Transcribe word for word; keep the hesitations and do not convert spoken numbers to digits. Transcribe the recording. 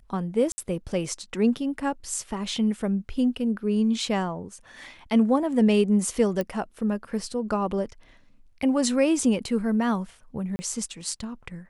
On this they placed drinking cups fashioned from pink and green shells, and one of the maidens filled a cup from a crystal goblet, and was raising it to her mouth when her sister stopped her.